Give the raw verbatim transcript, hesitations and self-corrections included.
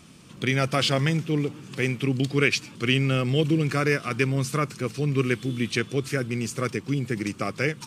prin atașamentul pentru București, prin modul în care a demonstrat că fondurile publice pot fi administrate cu integritate.